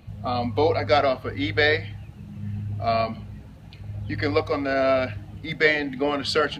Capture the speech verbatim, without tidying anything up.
Um, boat I got off of eBay. Um, you can look on the eBay and go into search